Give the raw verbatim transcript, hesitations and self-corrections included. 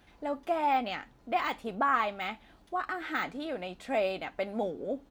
แล้วแกเนี่ยได้อธิบายไหมว่าอาหารที่อยู่ในเทรย์เนี่ยเป็นหมู